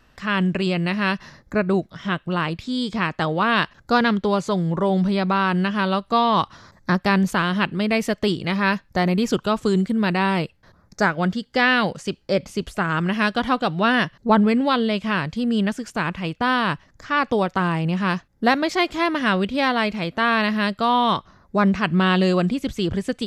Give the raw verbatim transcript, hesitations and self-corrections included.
คานเรียนนะคะกระดูกหักหลายที่ค่ะแต่ว่าก็นำตัวส่งโรงพยาบาลนะคะแล้วก็อาการสาหัสไม่ได้สตินะคะแต่ในที่สุดก็ฟื้นขึ้นมาได้จากวันที่เก้า สิบเอ็ด สิบสามนะคะก็เท่ากับว่าวันเว้นวันเลยค่ะที่มีนักศึกษาไถต้าฆ่าตัวตายนะคะและไม่ใช่แค่มหาวิทยาลัยไถต้านะคะก็วันถัดมาเลยวันที่สิบสี่พฤศจิ